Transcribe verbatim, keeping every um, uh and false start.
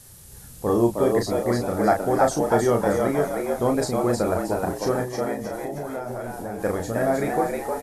producto que se encuentra en la cota superior del río, donde se encuentran las construcciones, las intervenciones agrícolas